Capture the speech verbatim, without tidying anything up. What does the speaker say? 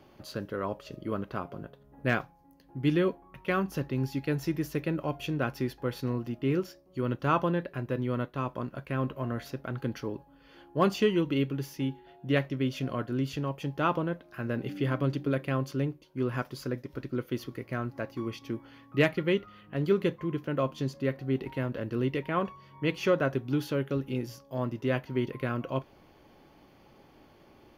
center option. You want to tap on it. Now, below account settings, you can see the second option that says personal details. You want to tap on it, and then you want to tap on account ownership and control. Once here, you'll be able to see deactivation or deletion option. Tap on it, and then if you have multiple accounts linked, you'll have to select the particular Facebook account that you wish to deactivate, and you'll get two different options: deactivate account and delete account. Make sure that the blue circle is on the deactivate account option.